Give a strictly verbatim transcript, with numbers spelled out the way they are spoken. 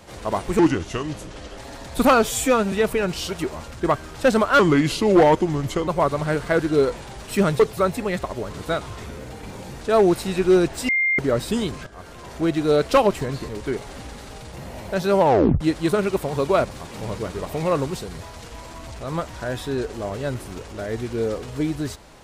好吧？不修剪箱子，这它的续航时间非常持久啊，对吧？像什么暗雷兽啊、动能枪的话，咱们还还有这个续航，子弹基本也打不完就散了。这武器这个技比较新颖的啊，为这个赵全点就对了。但是的话，也也算是个缝合怪吧，啊，缝合怪对吧？缝合了龙神，咱们还是老样子来这个 V 字形。